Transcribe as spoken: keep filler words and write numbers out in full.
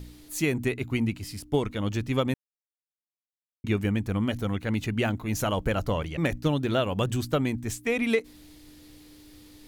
e quindi che si sporcano oggettivamente, che ovviamente non mettono il camice bianco in sala operatoria, mettono della roba giustamente sterile